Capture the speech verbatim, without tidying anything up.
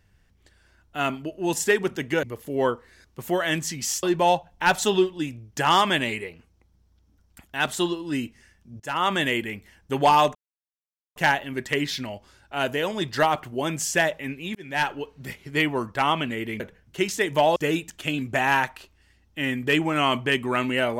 Um, we'll stay with the good before before N C volleyball. Absolutely dominating, absolutely dominating the Wildcat Invitational. Uh, they only dropped one set, and even that they, they were dominating. K-State Volley State came back, and they went on a big run. We had a